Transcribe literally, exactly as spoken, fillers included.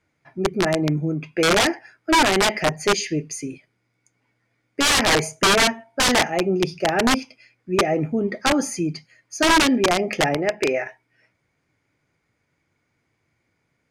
mit meinem Hund Bär und meiner Katze Schwipsi. Bär heißt Bär, weil er eigentlich gar nicht wie ein Hund aussieht, sondern wie ein kleiner Bär.